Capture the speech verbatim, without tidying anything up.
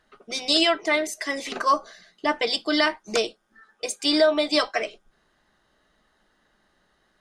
The New York Times calificó la película de "estilo mediocre".